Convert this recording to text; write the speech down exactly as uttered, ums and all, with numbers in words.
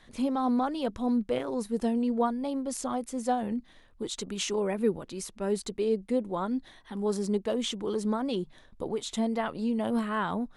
him our money upon bills with only one name besides his own, which to be sure everybody supposed to be a good one, and was as negotiable as money, but which turned out you know how,